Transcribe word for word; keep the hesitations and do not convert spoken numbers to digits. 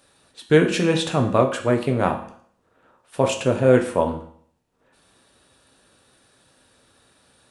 Spiritualist Humbugs Waking Up. Foster heard from.